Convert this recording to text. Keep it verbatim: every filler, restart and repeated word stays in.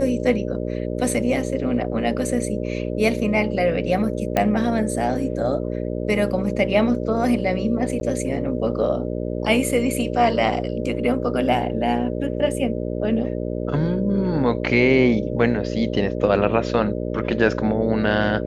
históricos. Pasaría a ser una, una cosa así. Y al final, claro, veríamos que están más avanzados y todo, pero como estaríamos todos en la misma situación, un poco, ahí se disipa la, yo creo un poco la, la frustración, ¿o no? Mm, ok, bueno, sí, tienes toda la razón, porque ya es como una